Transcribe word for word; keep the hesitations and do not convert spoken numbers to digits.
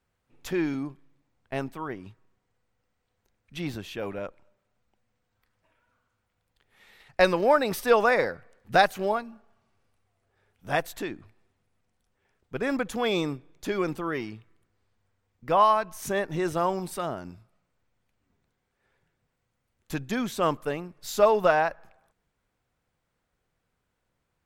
two, and three, Jesus showed up. And the warning's still there. That's one. That's two. But in between two and three, God sent his own Son to do something so that